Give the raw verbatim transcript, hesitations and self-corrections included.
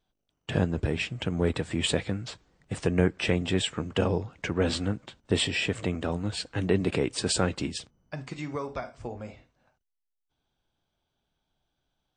Turn the patient and wait a few seconds. If the note changes from dull to resonant, this is shifting dullness and indicates ascites. And could you roll back for me?